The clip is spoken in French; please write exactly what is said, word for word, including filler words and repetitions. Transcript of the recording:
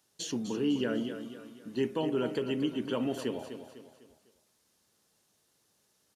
Saint-Brieuc dépend de l'académie de Clermont-Ferrand.